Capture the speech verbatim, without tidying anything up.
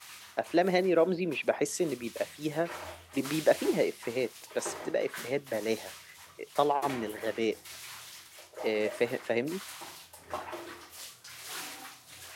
افلام هاني رمزي مش بحس ان بيبقى فيها بيبقى فيها افيهات، بس بتبقى افيهات بلاهه طالعه من الغباء. آه، فاهم فاهمني؟